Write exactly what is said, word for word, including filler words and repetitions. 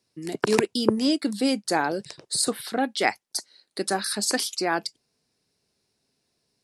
Hwn yw'r unig fedal swffraget gyda chysylltiad